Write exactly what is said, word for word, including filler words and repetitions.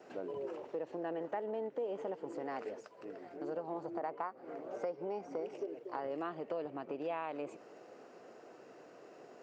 Dale. Pero fundamentalmente es a los funcionarios. Nosotros vamos a estar acá seis meses, además de todos los materiales